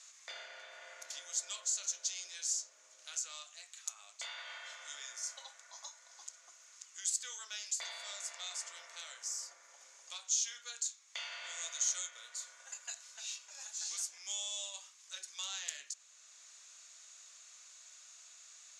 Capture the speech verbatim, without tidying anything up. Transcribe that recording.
He was not such a genius as our Eckhart, who is, who still remains the first master in Paris. But Schubert, or rather Schobert, was more admired.